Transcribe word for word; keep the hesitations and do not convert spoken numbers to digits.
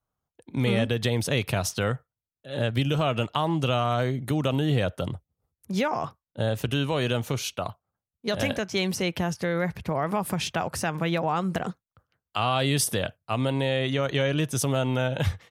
med mm. James Acaster. Eh, vill du höra den andra goda nyheten? Ja. Eh, för du var ju den första. Jag tänkte eh. att James Acaster Repertoire var första och sen var jag andra. Ja, ah, just det. Ja, men eh, jag, jag är lite som en... Eh,